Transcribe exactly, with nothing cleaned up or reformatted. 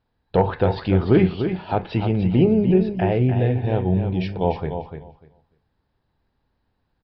Doch das Gerücht hat sich in Windeseile herumgesprochen.